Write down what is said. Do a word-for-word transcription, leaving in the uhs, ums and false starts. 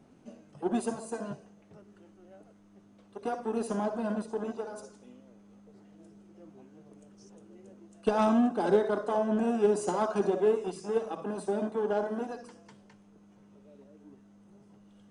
वो भी समस्या नहीं, तो क्या पूरे समाज में हम इसको नहीं चला सकते? क्या हम कार्यकर्ताओं में ये साख जगे इसलिए अपने स्वयं के उदाहरण नहीं रख सकते?